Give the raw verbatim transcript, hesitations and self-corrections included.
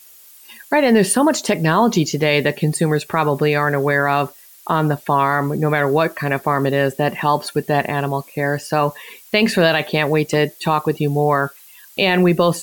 Right. And there's so much technology today that consumers probably aren't aware of on the farm, no matter what kind of farm it is, that helps with that animal care. So thanks for that. I can't wait to talk with you more. And we both